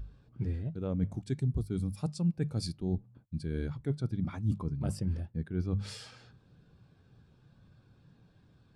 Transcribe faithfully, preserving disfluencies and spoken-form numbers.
네. 그다음에 국제 캠퍼스에서는 사 점대까지도 이제 합격자들이 많이 있거든요. 맞습니다. 예, 그래서